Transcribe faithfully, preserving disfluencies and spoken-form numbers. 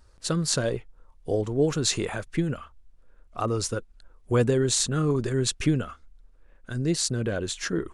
Some say, all the waters here have puna. Others that, where there is snow, there is puna. And this, no doubt, is true.